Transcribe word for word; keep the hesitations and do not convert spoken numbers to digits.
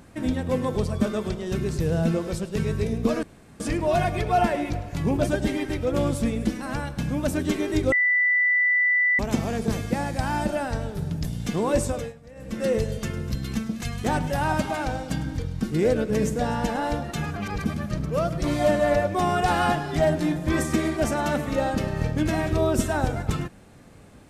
Niña como cosa cuando coña yo que se da los besos chiquititos. Si por aquí por ahí, un beso chiquitico con un swing, ah, un beso chiquitico. Ahora, ahora sabes que agarra, no es suavemente, que atrapa y él no te está. No tiene moral y es difícil desafiar. Me gusta